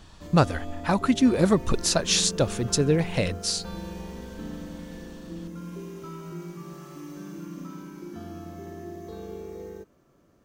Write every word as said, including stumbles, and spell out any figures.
Mother, how could you ever put such stuff into their heads?